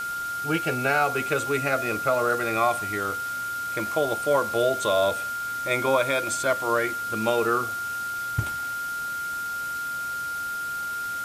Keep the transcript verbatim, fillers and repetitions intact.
We can now, because we have the impeller, everything off of here, can pull the four bolts off and go ahead and separate the motor